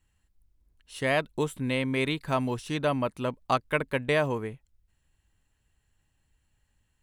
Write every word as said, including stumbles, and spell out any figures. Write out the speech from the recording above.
ਸ਼ੈਦ ਉਸ ਨੇ ਮੇਰੀ ਖਾਮੋਸ਼ੀ ਦਾ ਮਤਲਬ ਆਕੜ ਕੱਢਿਆ ਹੋਵੇ.